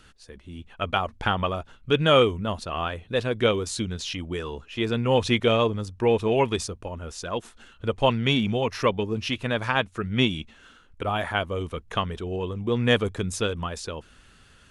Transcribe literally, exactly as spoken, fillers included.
said he, about Pamela, but no, not I. Let her go as soon as she will. She is a naughty girl, and has brought all this upon herself, and upon me more trouble than she can have had from me. But I have overcome it all, and will never concern myself